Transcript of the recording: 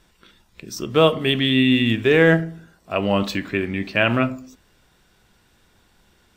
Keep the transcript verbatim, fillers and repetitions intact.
Okay, so about maybe there, I want to create a new camera.